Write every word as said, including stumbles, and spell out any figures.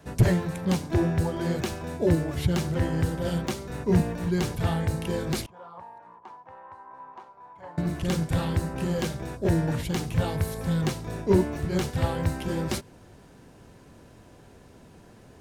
Tänk något dåligt och känn vreden. Upplev tankens kraft. Tänk en tanke och känn kraften. Upplev tankens